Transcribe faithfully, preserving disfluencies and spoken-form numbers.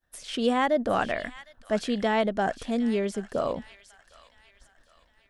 She had a daughter, but she died about ten years ago.